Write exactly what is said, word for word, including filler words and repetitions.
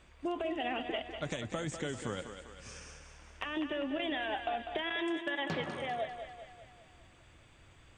We'll both announce it. Okay, both go for it. And the winner of Dan versus Phil